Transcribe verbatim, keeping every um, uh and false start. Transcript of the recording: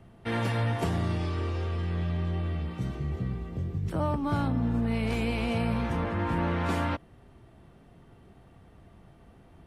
Tómame.